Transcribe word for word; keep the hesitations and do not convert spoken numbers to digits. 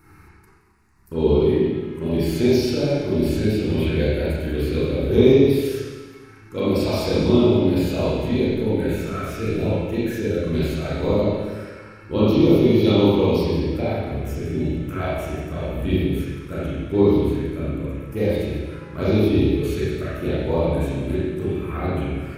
Oi, com licença, com licença, vamos chegar perto de você outra vez. Começar a semana, começar o dia, começar, sei lá o que que será começar agora. Bom dia, feliz dia novo para você que está, você que não está, você que está ao vivo, você que está depois, você que está no podcast. Mas eu digo, você que está aqui agora, nesse momento do rádio,